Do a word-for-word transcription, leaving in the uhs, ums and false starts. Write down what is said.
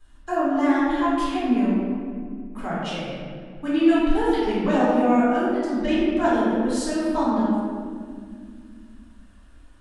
"Oh, Lan, how can you?" cried Jane, "when you know perfectly well you're our own little baby brother that we're so fond of."